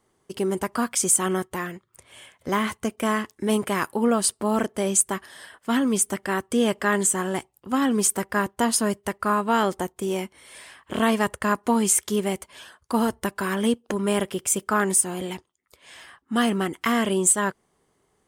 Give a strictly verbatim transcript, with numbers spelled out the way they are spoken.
kaksikymmentäkaksi sanotaan, lähtekää, menkää ulos porteista, valmistakaa tie kansalle, valmistakaa, tasoittakaa valtatie, raivatkaa pois kivet, kohottakaa lippu merkiksi kansoille. Maailman ääriin saakka